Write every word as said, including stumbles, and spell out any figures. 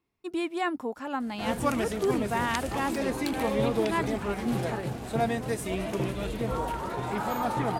बे ब्यामखौ खालामनाया जोबोद बोरैबा आरो गाज्रि। नोंथाङा